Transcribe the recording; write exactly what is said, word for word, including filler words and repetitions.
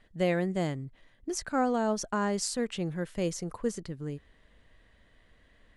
there and then, Miss Carlyle's eyes searching her face inquisitively.